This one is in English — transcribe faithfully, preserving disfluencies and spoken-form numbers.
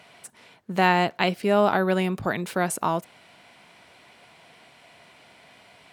that I feel are really important for us all.